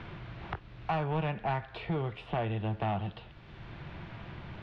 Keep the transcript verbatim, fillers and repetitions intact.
I wouldn't act too excited about it.